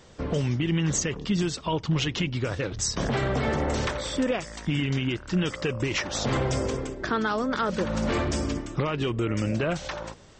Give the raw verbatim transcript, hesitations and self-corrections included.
on bir min səkkiz yüz altmış iki gigahertz. Sürət iyirmi yeddi nöqtə beş yüz. Kanalın adı. Radyo bölümündə